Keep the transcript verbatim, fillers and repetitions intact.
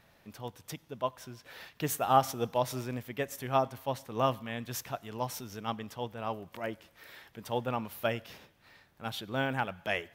Been told to tick the boxes, kiss the ass of the bosses, and if it gets too hard to foster love, man, just cut your losses. And I've been told that I will break. Been told that I'm a fake, and I should learn how to bake.